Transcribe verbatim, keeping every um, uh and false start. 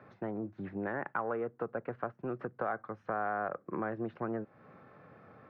To nie je divné, ale je to také fascinujúce to, ako sa moje zmýšľanie